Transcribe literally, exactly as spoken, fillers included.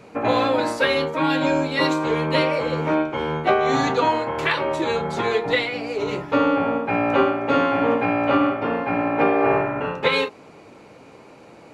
I was saying for you yesterday, and you don't count till today.